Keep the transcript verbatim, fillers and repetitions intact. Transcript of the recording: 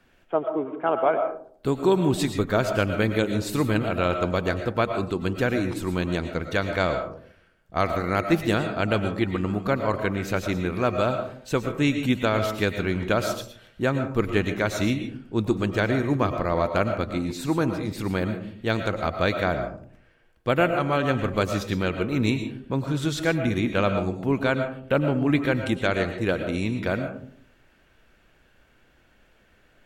Some schools, it's kind of both. Toko musik bekas dan bengkel instrumen adalah tempat yang tepat untuk mencari instrumen yang terjangkau. Alternatifnya, Anda mungkin menemukan organisasi nirlaba seperti Guitars Gathering Dust yang berdedikasi untuk mencari rumah perawatan bagi instrumen-instrumen yang terabaikan. Badan amal yang berbasis di Melbourne ini mengkhususkan diri dalam mengumpulkan dan memulihkan gitar yang tidak diinginkan